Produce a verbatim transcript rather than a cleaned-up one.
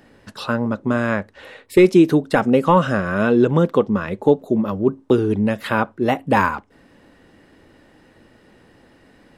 คลั่งมากๆเซจิถูกจับในข้อหาละเมิดกฎหมายควบคุมอาวุธปืนนะครับและดาบ